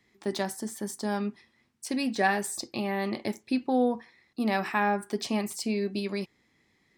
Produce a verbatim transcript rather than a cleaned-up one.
the justice system to be just, and if people, you know, have the chance to be re-